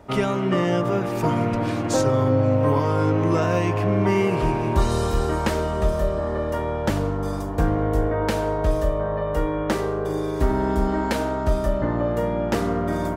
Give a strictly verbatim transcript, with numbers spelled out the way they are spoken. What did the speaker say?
You'll never find someone like me.